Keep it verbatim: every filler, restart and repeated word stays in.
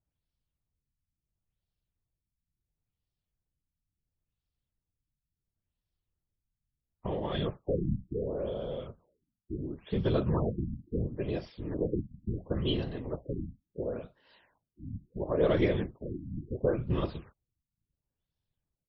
هو يفضل آه، في بلاد معينة الدنيا السيولة مهتمين إن المرتب وغيرها جامد في مصر.